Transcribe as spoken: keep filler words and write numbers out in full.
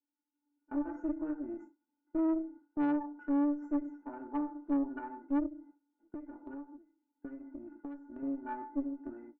Our zip code is two four two six five one two nine two. Date of birth is twenty-first May nineteen twenty.